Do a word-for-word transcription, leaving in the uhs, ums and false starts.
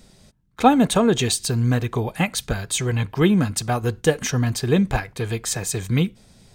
Climatologists and medical experts are in agreement about the detrimental impact of excessive meat